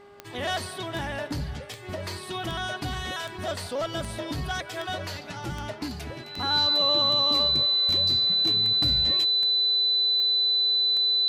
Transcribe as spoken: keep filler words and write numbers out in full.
सुने सुनावे तो सोल सूता खड़ेगा आवो